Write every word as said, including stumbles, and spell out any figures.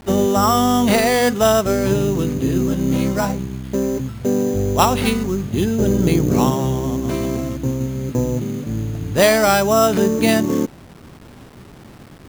the long-haired lover who was doing me right while she was doing me wrong. There I was again,